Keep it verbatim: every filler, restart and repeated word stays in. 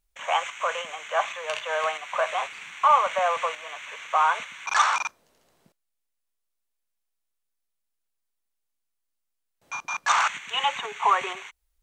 Transporting industrial drilling equipment. All available units respond. Units reporting.